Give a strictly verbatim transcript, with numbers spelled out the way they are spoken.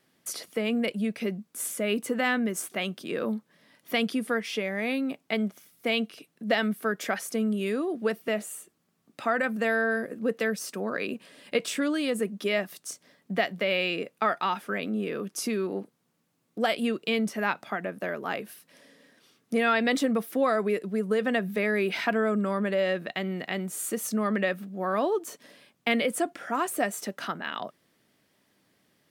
thing that you could say to them is thank you. Thank you for sharing, and thank them for trusting you with this part of their, with their story. It truly is a gift that they are offering you to let you into that part of their life. You know, I mentioned before, we, we live in a very heteronormative and, and cisnormative world, and it's a process to come out.